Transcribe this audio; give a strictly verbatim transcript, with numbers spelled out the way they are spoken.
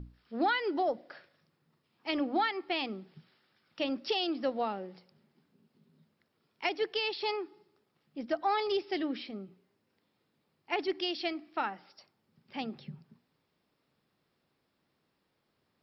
One book and one pen can change the world. Education is the only solution. Education first. Thank you.